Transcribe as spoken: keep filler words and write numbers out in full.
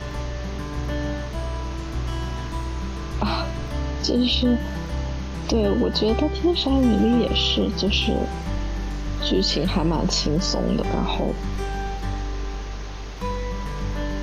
啊，就是，对，我觉得《天山雨里》也是，就是剧情还蛮轻松的，然后。